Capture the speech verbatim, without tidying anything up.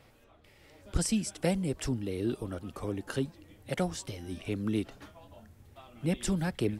Præcist hvad Neptun lavede under den kolde krig, er dog stadig hemmeligt. Neptun har gennem